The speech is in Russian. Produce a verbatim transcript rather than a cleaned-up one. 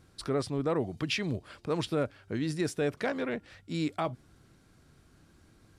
скоростную дорогу. Почему? Потому что везде стоят камеры, и об